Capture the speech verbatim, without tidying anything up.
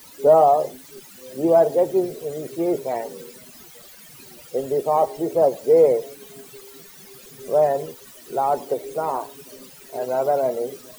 So, you are getting initiation in this auspicious day when Lord Krishna and Radharani